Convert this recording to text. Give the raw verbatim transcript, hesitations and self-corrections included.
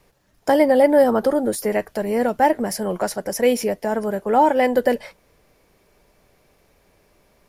Tallinna lennujaama turundusdirektori Eero Pärgmäe sõnul kasvatas reisijate arvu regulaarlendudel